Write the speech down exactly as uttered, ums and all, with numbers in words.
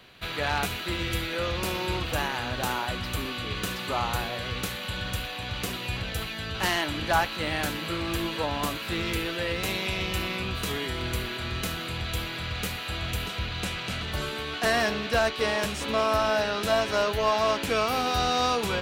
I feel that I do it right, and I can move on feeling free, and I can smile as I walk away.